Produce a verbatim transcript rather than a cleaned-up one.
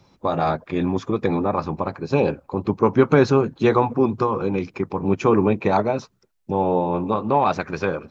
para que el músculo tenga una razón para crecer. Con tu propio peso llega un punto en el que por mucho volumen que hagas, no, no, no vas a crecer.